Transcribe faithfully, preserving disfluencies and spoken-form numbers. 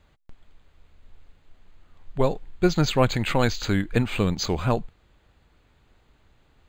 Well, business writing tries to influence or help